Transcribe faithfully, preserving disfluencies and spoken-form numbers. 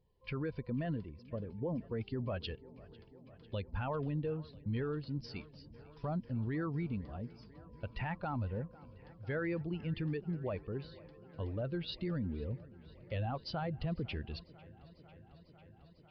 Terrific amenities, but it won't break your budget. Like power windows, mirrors and seats, front and rear reading lights, a tachometer, variably intermittent wipers, a leather steering wheel, and outside temperature display.